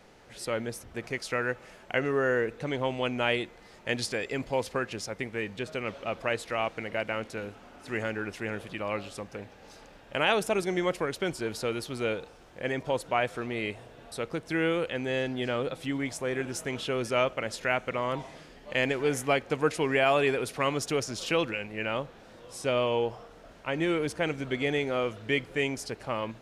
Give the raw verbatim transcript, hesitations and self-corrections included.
so I missed the Kickstarter. I remember coming home one night and just an impulse purchase. I think they'd just done a, a price drop and it got down to three hundred dollars or three hundred fifty dollars or something. And I always thought it was going to be much more expensive, so this was a an impulse buy for me. So I clicked through, and then you know a few weeks later this thing shows up and I strap it on, and it was like the virtual reality that was promised to us as children, you know? So I knew it was kind of the beginning of big things to come.